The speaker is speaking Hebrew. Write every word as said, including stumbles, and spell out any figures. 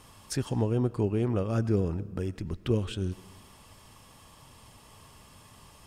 להוציא חומרים מקוריים לרדיו, הייתי בטוח ש...